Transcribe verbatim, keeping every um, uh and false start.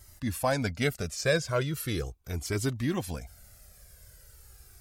You find the gift that says how you feel and says it beautifully.